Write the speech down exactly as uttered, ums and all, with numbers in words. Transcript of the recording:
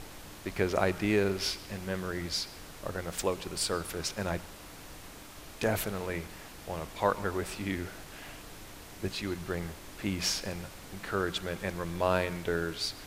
because ideas and memories are going to float to the surface, and I definitely want to partner with you that you would bring peace and encouragement and reminders